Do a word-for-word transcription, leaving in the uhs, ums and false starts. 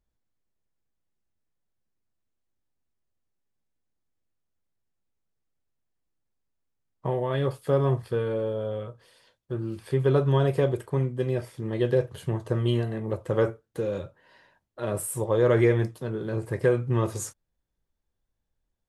هو ايوه فعلا في في في بلاد معينة كده بتكون الدنيا في المجال ده مش مهتمين، يعني مرتبات آه، آه، صغيرة جامد، تكاد ما